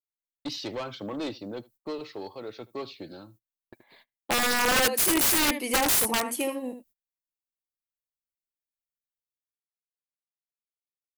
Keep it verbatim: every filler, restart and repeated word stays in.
你喜欢什么类型的歌手或者是歌曲呢？呃，我其实比较喜欢听